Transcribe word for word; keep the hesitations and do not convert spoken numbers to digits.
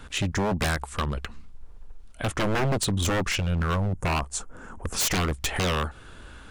she drew back from it. After a moment's absorption in her own thoughts, with a start of terror,